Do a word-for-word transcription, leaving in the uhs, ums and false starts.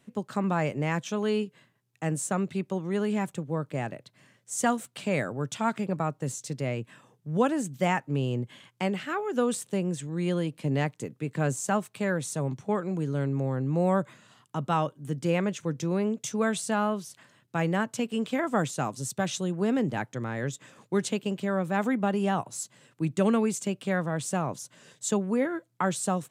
People come by it naturally, and some people really have to work at it. Self-care, we're talking about this today. What does that mean? And how are those things really connected? Because self-care is so important. We learn more and more about the damage we're doing to ourselves by not taking care of ourselves, especially women, Doctor Myers. We're taking care of everybody else. We don't always take care of ourselves. So where are self